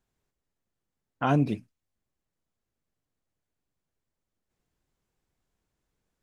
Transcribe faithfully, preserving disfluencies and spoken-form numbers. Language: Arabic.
عندي.